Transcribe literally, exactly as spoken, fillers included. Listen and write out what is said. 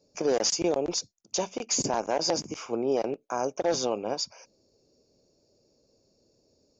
Creacions ja fixades es difonien a altres zones